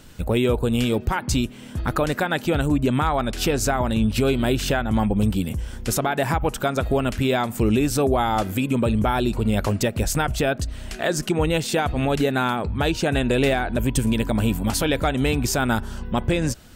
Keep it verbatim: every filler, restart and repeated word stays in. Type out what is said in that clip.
Kwa hiyo kwenye hiyo party akaonekana akiwa na huyu jamaa wanacheza, wanaenjoy maisha na mambo mengine. Sasa baada ya hapo tukaanza kuona pia mfululizo wa video mbalimbali kwenye akaunti yake ya Snapchat zikimuonyesha pamoja na maisha yanaendelea na vitu vingine kama hivyo. Maswali yakawa ni mengi sana, mapenzi